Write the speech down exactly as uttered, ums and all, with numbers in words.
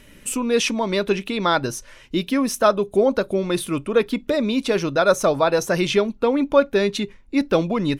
neste momento de queimadas, e que o Estado conta com uma estrutura que permite ajudar a salvar essa região tão importante e tão bonita.